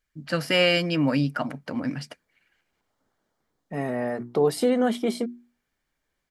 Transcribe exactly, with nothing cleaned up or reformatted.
女性にもいいかもって思いました。えーっと、お尻の引き締め